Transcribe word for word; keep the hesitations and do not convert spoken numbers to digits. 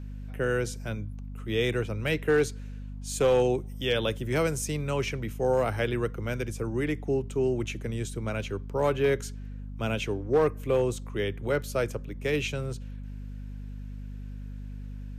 and creators and makers. So yeah, like if you haven't seen Notion before, I highly recommend it. It's a really cool tool which you can use to manage your projects, manage your workflows, create websites, applications.